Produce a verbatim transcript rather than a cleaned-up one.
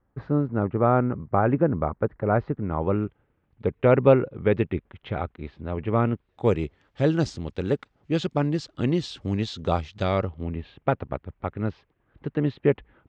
تہٕ سٕنٛز نوجوان بالغن باپتھ classic novel the trouble with دِ ٹک چھےٚ اکھ یِژھ نوجوان کورِ ہیٚلنس مُتعلق یۄسہٕ پننِس أنِس ہوٗنِس گاشدار ہوٗنِس پتہٕ پتہٕ پکنس تہٕ تٔمِس پیٚٹھ